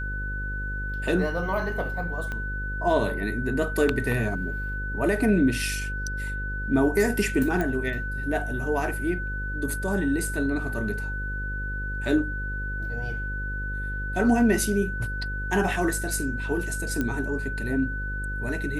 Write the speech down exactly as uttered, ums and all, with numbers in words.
حلو. ده, ده النوع اللي انت بتحبه اصلا. اه يعني ده, ده الطيب بتاعي عامه، ولكن مش ما وقعتش بالمعنى اللي وقعت، لا اللي هو عارف ايه، ضفتها للليسته اللي انا هتارجتها. حلو جميل. فالمهم يا سيدي انا بحاول استرسل، حاولت استرسل معاها الاول في الكلام، ولكن هي